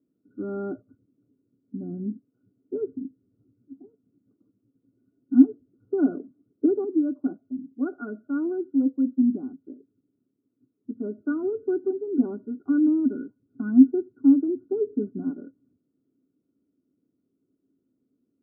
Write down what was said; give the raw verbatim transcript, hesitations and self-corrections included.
truck, men, station. Alright, so, big idea question. What are solids, liquids, and gases? Because solids, liquids, and gases are matter. Scientists call them states of matter.